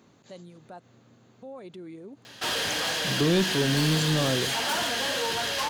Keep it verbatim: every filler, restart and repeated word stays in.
Then you bet boy, do you? До этого мы не знали.